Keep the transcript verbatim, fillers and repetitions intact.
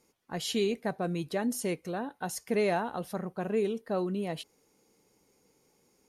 Així, cap a mitjan segle es crea el ferrocarril que unia Xile amb Espanya.